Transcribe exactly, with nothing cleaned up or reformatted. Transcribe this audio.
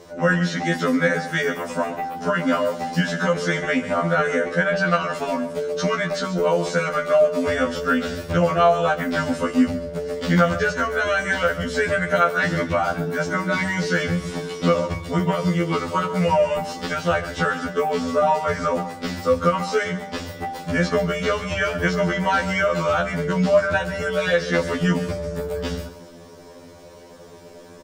Where you should get your next vehicle from. Pre-owned. You should come see me. I'm down here at Pennington Automotive, twenty-two oh seven North William Street, doing all I can do for you. You know, just come down here, like you sitting in the car thinking about it. Just come down here and see me. Look, we welcome you with a welcome arms, just like the church, the doors is always open. So come see me. This gonna be your year. This gonna be my year. Look, I need to do more than I did last year for you.